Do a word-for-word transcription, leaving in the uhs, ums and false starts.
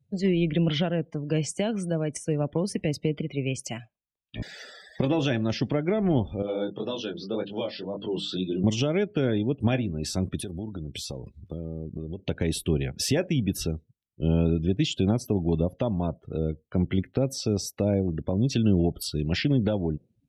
Игорь Маржаретта в гостях. Задавайте свои вопросы. пять пять три три Вести. Продолжаем нашу программу. Продолжаем задавать ваши вопросы Игорю Маржаретта. И вот Марина из Санкт-Петербурга написала. Вот такая история. Seat Ibiza две тысячи тринадцатого года. Автомат. Комплектация, стайл, дополнительные опции. Машиной довольны.